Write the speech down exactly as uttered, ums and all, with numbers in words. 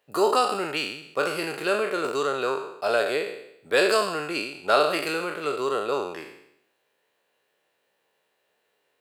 గోకాక్ నుండి పదిహేను కిలోమీటర్ల దూరంలో, అలాగే బెల్గాం నుండి నలభై కిలోమీటర్ల దూరంలో ఉంది.